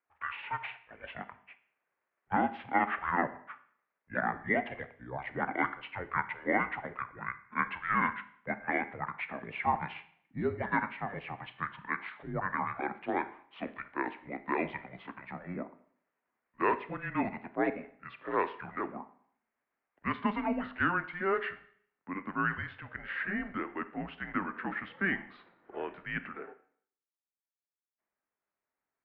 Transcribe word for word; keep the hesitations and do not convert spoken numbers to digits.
That's actually average. What I want to look for is whether I can still get to my internal gateway and to the edge, but not through an external service, or when that external service takes an extraordinary amount of time, something past one thousand milliseconds or more. That's when you know that the problem is past your network. This doesn't always guarantee action, but at the very least you can shame them by posting their atrocious pings onto the internet.